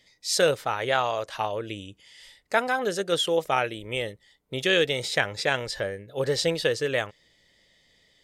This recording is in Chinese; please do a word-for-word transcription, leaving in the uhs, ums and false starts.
设法要逃离。刚刚的这个说法里面，你就有点想象成我的薪水是两